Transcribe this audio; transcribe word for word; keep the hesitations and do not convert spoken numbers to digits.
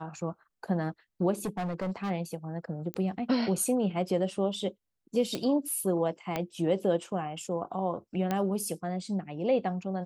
说可能我喜欢的跟他人喜欢的可能就不一样，哎，我心里还觉得说是就是因此我才抉择出来说哦，原来我喜欢的是哪一类当中的